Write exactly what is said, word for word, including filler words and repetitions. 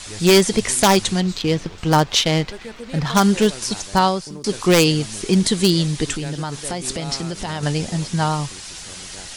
Years of excitement, years of bloodshed, and hundreds of thousands of graves intervene between the months I spent in the family and now.